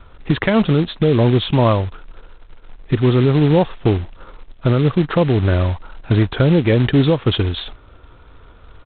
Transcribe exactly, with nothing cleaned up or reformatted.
His countenance no longer smiled. It was a little wrathful, and a little troubled now, as he turned again to his officers.